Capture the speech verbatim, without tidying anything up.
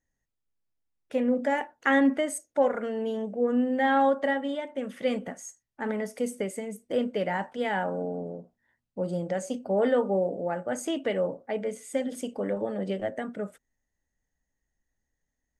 que nunca antes por ninguna otra vía te enfrentas, a menos que estés en, en terapia o, o yendo a psicólogo o algo así, pero hay veces el psicólogo no llega tan profundo.